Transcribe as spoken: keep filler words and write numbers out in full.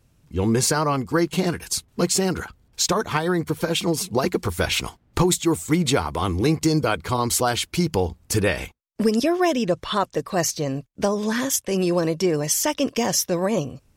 you'll miss out on great candidates like Sandra. Start hiring professionals like a professional. Post your free job on linkedin dot com slash people today. When you're ready to pop the question, the last thing you want to do is second guess the ring.